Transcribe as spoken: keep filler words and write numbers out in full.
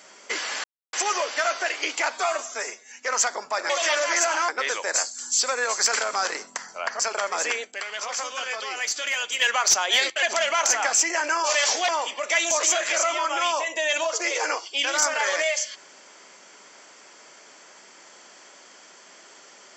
Fútbol, carácter y catorce que nos acompañan. Porque de vida no, no te enteras. Se ve lo que es el Real Madrid. Es el Real Madrid. Sí, pero el mejor fútbol de toda la historia lo tiene el Barça. Y el por el Barça. Casilla no. Por el juego. Y porque hay un señor que se llama Vicente del Bosque y Luis Aragonés.